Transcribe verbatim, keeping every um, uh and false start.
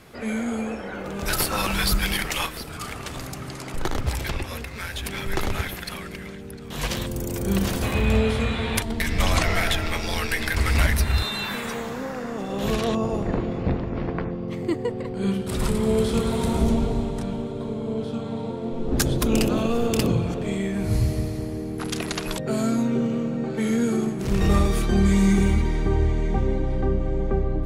That's always been your love. Cannot imagine having a life without you. Cannot imagine my morning and my nights without you.